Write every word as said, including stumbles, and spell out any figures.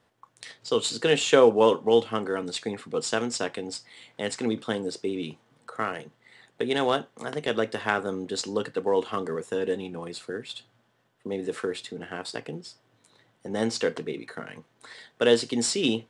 So it's just going to show World, World Hunger on the screen for about seven seconds, and it's going to be playing this baby crying. But you know what? I think I'd like to have them just look at the World Hunger without any noise first, for maybe the first two and a half seconds, and then start the baby crying. But as you can see,